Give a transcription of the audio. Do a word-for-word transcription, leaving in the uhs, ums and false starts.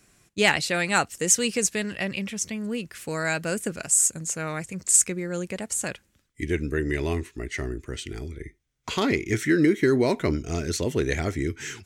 yeah, showing up. This week has been an interesting week for uh, both of us. And so I think this is going to be a really good episode. You didn't bring me along for my charming personality. Hi, if you're new here, welcome. Uh, it's lovely to have you.